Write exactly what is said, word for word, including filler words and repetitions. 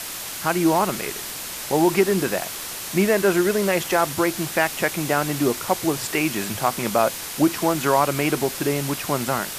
How do you automate it? Well, we'll get into that. Nivan does a really nice job breaking fact-checking down into a couple of stages and talking about which ones are automatable today and which ones aren't.